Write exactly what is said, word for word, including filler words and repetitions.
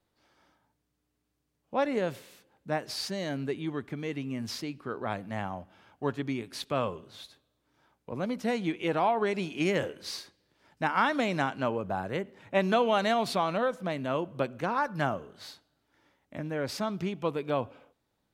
What if that sin that you were committing in secret right now were to be exposed? Well, let me tell you, it already is. Now, I may not know about it, and no one else on earth may know, but God knows. And there are some people that go,